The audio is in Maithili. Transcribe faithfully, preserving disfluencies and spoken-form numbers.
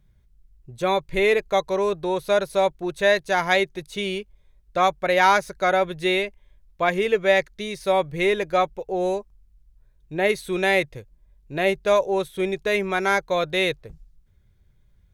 जँ फेर ककरो दोसरसँ पूछय चाहैत छी तऽ प्रयास करब जे पहिल व्यक्तिसँ भेल गप ओ नहि सुनथि नहि तऽ ओ सुनितहिं मना कऽ देत।